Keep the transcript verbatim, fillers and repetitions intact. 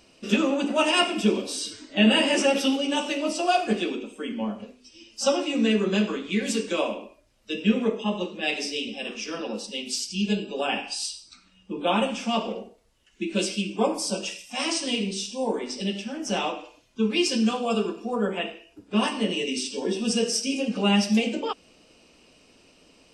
to do with what happened to us. And that has absolutely nothing whatsoever to do with the free market. Some of you may remember years ago, the New Republic magazine had a journalist named Stephen Glass who got in trouble because he wrote such fascinating stories, and it turns out the reason no other reporter had gotten any of these stories was that Stephen Glass made them up.